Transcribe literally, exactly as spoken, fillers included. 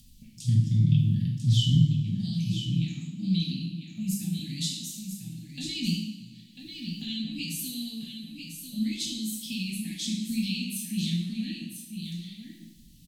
confronting that issue. Well, he, yeah, well, maybe. He's got other issues. He's got other issues. But maybe. But maybe. Um, okay, so, um, okay, so Rachel's case actually predates the Amber Alert. The Amber Alert.